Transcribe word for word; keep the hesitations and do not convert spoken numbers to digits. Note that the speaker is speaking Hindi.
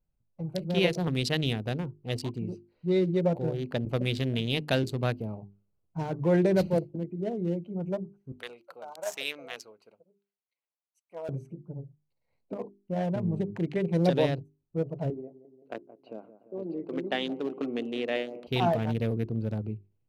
इनफैक्ट मैं क्योंकि ऐसा बताऊँ हमेशा नहीं आता ना ऐसी चीज़। ये ये ये बात तो है। कोई कन्फर्मेशन नहीं है कल सुबह क्या हो। हाँ, गोल्डन अपॉर्चुनिटी है ये कि मतलब बिल्कुल, बता रहा है सेम मैं सोच रहा हूँ। उसके बाद स्किप करो। तो क्या है ना मुझे हुँ, क्रिकेट खेलना चलो बहुत यार तुम्हें पता ही है। अच्छा, तो तुम्हें लिटरली टाइम तो बिल्कुल मिल नहीं रहा है, खेल हाँ पा यार, नहीं रहे होगे तुम ज़रा भी।